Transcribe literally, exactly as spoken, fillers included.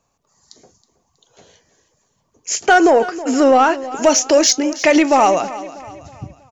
Станок зла, Восточный Калевала.